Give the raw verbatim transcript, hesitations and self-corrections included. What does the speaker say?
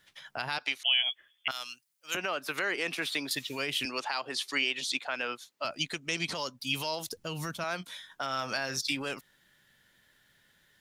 uh, happy for him. Um, but no, it's a very interesting situation with how his free agency kind of, uh, you could maybe call it devolved over time, um, as he went